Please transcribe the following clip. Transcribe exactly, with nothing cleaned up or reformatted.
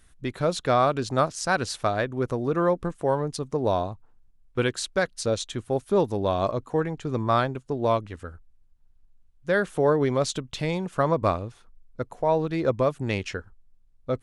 Because God is not satisfied with a literal performance of the law, but expects us to fulfill the law according to the mind of the lawgiver. Therefore we must obtain from above a quality above nature,